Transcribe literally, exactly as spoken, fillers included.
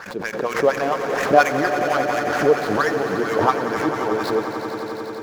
to coach right now. Now, to your point, what we're able to do, how individual is it?